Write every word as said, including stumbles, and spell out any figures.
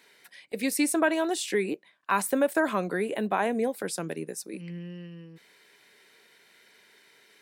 If you see somebody on the street, ask them if they're hungry and buy a meal for somebody this week. Mm.